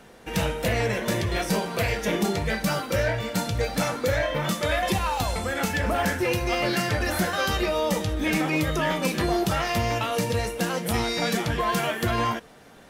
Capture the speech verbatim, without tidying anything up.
Altere, peña, sospecha y busque el plan B, y busque el plan B. Martín el empresario, le invito a mi Uber, Andrés Taxi.